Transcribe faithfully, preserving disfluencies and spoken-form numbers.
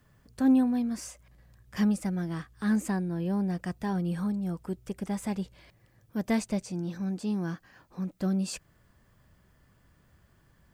当に思います。神様がアンさんのような方を日本に送ってくださり、私たち日本人は本当に